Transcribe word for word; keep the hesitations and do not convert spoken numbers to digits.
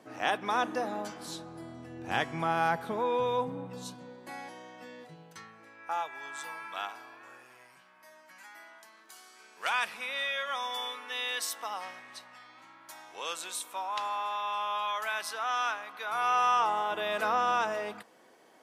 Had my doubts, packed my clothes, I was on my way. Right here on this spot was as far as I got, and I